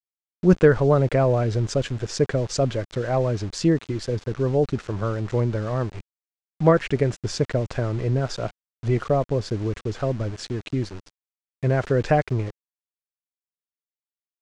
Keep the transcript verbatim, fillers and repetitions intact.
with their Hellenic allies and such of the Sicel subjects or allies of Syracuse as had revolted from her and joined their army, marched against the Sicel town Inessa, the acropolis of which was held by the Syracusans, and after attacking it,